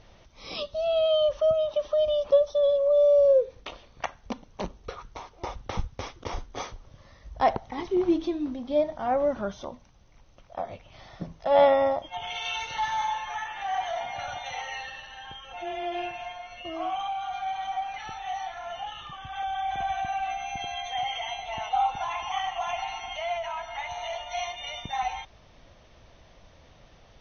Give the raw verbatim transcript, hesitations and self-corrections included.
Yay, Footies and Footies, don't you? Alright, as we can begin our rehearsal. Alright. Uh...